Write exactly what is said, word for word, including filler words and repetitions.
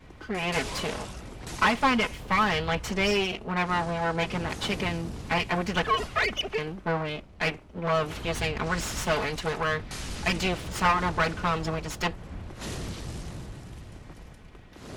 creative too. I find it fun. Like today, whenever we were making that chicken, I, I did like a fried chicken where we, I love using, and we're just so into it, where I do sourdough breadcrumbs and we just dip